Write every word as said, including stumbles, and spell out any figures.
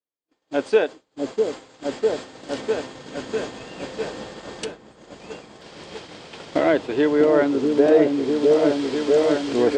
That's it. That's it. That's it. That's it. That's it. That's it. That's it. All right, so here we are, end of the day.